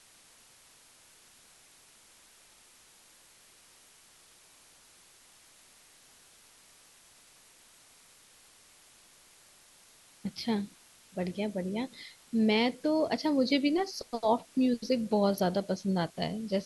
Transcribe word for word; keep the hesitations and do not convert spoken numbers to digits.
अच्छा, बढ़िया बढ़िया। मैं तो अच्छा, मुझे भी ना सॉफ्ट म्यूजिक बहुत ज्यादा पसंद आता है।